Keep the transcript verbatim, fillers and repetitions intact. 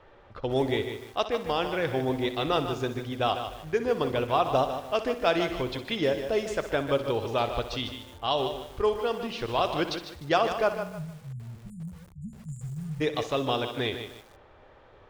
ਖਵਾਉਂਗੇ ਅਤੇ ਮਾਣ ਰਹੇ ਹੋਵੋਗੇ ਆਨੰਦ ਜ਼ਿੰਦਗੀ ਦਾ। ਦਿਨ ਮੰਗਲਵਾਰ ਦਾ ਅਤੇ ਤਾਰੀਖ ਹੋ ਚੁੱਕੀ ਹੈ ਤੇਈ ਸਤੰਬਰ ਦੋ ਹਜ਼ਾਰ ਪੱਚੀ। ਆਓ ਪ੍ਰੋਗਰਾਮ ਦੀ ਸ਼ੁਰੂਆਤ ਵਿੱਚ ਯਾਦ ਕਰ ਦੇ ਅਸਲ ਮਾਲਕ ਨੇ